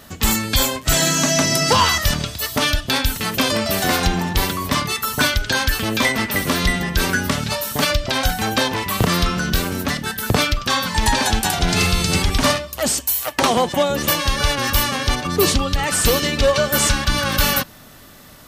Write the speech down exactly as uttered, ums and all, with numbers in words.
Esse é o funk, os moleques são negócios.